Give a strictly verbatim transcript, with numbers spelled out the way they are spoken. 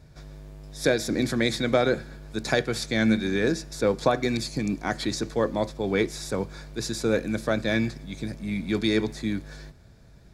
says some information about it, the type of scan that it is. So plugins can actually support multiple weights. So this is so that in the front end, you can, you, you'll be able to